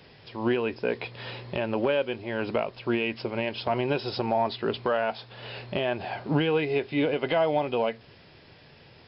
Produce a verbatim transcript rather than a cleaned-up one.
It's really thick, and the web in here is about three eighths of an inch. So I mean, this is some monstrous brass. And really, if you if a guy wanted to like